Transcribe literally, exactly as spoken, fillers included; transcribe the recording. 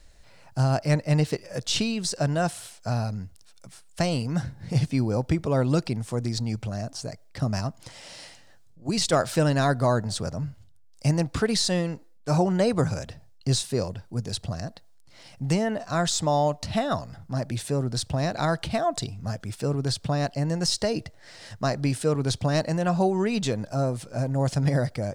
Uh, and, and if it achieves enough um, fame, if you will, people are looking for these new plants that come out. We start filling our gardens with them. And then pretty soon, the whole neighborhood is filled with this plant. Then our small town might be filled with this plant. Our county might be filled with this plant. And then the state might be filled with this plant. And then a whole region of uh, North America